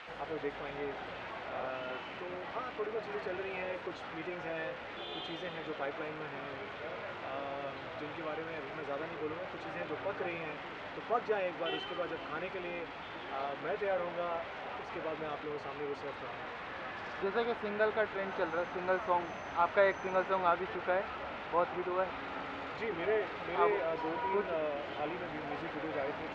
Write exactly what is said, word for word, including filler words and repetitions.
आप लोग देख पाएंगे। तो हाँ, थोड़ी बहुत चीज़ें चल रही हैं, कुछ मीटिंग्स हैं, कुछ चीज़ें हैं जो पाइपलाइन में हैं, जिनके बारे में अभी मैं ज़्यादा नहीं बोलूँगा। कुछ चीज़ें जो पक रही हैं तो पक जाए एक बार, उसके बाद जब खाने के लिए आ, मैं तैयार होऊंगा, उसके बाद मैं आप लोगों के सामने वो सर्व करूँगा। जैसा कि सिंगल का ट्रेंड चल रहा है, सिंगल सॉन्ग, आपका एक सिंगल सॉन्ग आ भी चुका है, बहुत हिट हुआ है। जी, मेरे मेरे दो तीन हाल ही में म्यूज़िक वीडियोज़ आए थे।